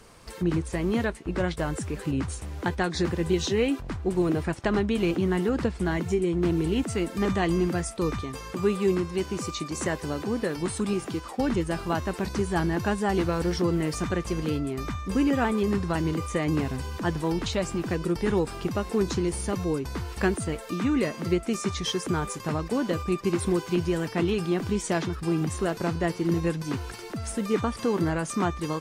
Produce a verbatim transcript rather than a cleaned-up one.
милиционеров и гражданских лиц, а также грабежей, угонов автомобилей и налетов на отделение милиции на Дальнем Востоке. В июне две тысячи десятого года в Уссурийске в ходе захвата партизаны оказали вооруженное сопротивление. Были ранены два милиционера, а два участника группировки покончили с собой. В конце июля две тысячи шестнадцатого года при пересмотре дела коллегия присяжных вынесла оправдательный вердикт. В суде повторно рассматривал